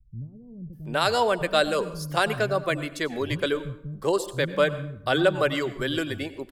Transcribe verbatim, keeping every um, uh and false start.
నాగా వంటకాల్లో స్థానికంగా పండించే మూలికలు, ఘోస్ట్ పెప్పర్, అల్లం మరియు వెల్లుల్లిని